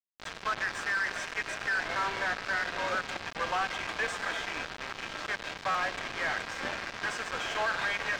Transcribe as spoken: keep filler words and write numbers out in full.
Project Series skid steer compact track motor. We're launching this machine, the E fifty-five E X. This is a short radius